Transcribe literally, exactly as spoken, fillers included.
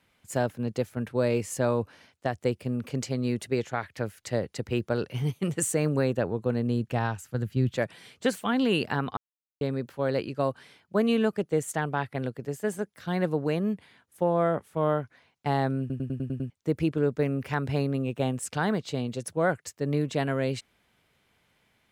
itself in a different way so that they can continue to be attractive to, to people in, in the same way that we're going to need gas for the future. Just finally, um, Jamie, before I let you go, when you look at this, stand back and look at this, this is a kind of a win for for um, the people who've been campaigning against climate change. It's worked. The new generation